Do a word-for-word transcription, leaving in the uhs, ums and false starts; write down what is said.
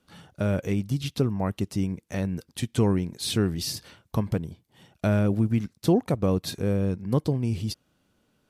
uh, a digital marketing and tutoring service company. Uh, we will talk about uh, not only his